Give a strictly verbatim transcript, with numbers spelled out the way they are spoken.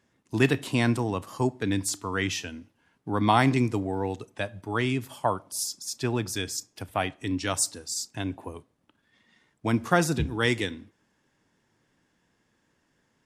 lit a candle of hope and inspiration, reminding the world that brave hearts still exist to fight injustice, end quote. When President Reagan